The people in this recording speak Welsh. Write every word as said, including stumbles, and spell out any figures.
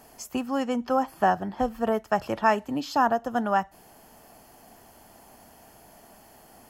Ysdi flwyddyn diwethaf yn hyfryd, felly rhaid i ni siarad efo nhw eto.